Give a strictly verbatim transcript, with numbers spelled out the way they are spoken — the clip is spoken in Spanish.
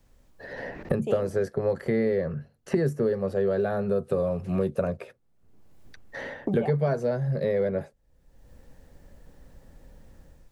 Sí. Entonces, como que sí, estuvimos ahí bailando, todo muy tranqui. Lo que Ya. pasa, eh, bueno,